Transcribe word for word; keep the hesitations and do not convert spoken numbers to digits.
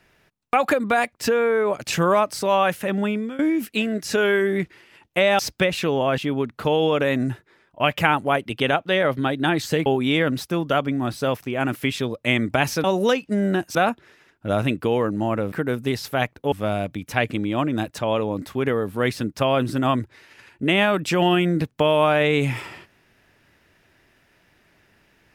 Welcome back to Trot's Life, and we move into our special, as you would call it, and I can't wait to get up there. I've made no secret all year. I'm still dubbing myself the unofficial ambassador. Leeton, sir. I think Goran might have could have this fact of uh, be taking me on in that title on Twitter of recent times, and I'm now joined by